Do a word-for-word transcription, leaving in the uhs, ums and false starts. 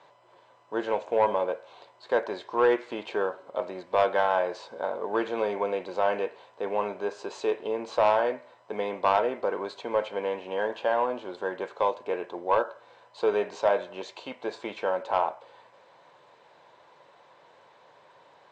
original form of it. It's got this great feature of these bug eyes. Uh, originally, when they designed it, they wanted this to sit inside the main body, but it was too much of an engineering challenge. It was very difficult to get it to work, so they decided to just keep this feature on top.